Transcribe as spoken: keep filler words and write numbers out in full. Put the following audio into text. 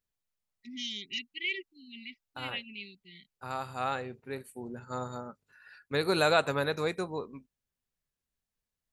हाँ, अप्रैल फूल इसमें हाँ रंग नहीं होते हैं। हाँ हाँ, अप्रैल फूल, हाँ हाँ। मेरे को लगा था, मैंने तो वही तो बो-